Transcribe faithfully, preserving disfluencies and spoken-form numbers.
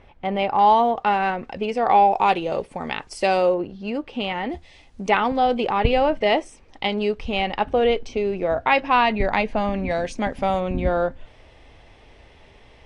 and they all, um, these are all audio formats. So you can download the audio of this and you can upload it to your iPod, your iPhone, your smartphone, your